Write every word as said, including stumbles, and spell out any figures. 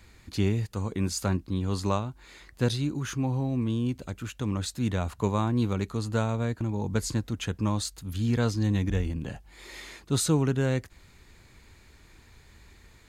Ti toho instantního zla, kteří už mohou mít, ať už to množství dávkování, velikost dávek nebo obecně tu četnost výrazně někde jinde. To jsou lidé,